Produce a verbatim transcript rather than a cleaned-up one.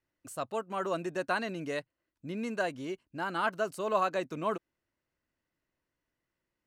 Support ಮಾಡು ಅಂದಿದ್ದೆ ತಾನೇ ನಿಂಗೆ! ನಿನ್ನಿಂದಾಗಿ ನಾನ್ ಆಟ್ದಲ್ಲ್ ಸೋಲೋ ಹಾಗಾಯ್ತು ನೋಡು.